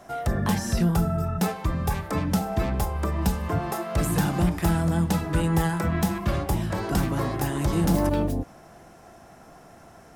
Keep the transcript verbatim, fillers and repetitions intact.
Asyon Забокалом вина поболтаем.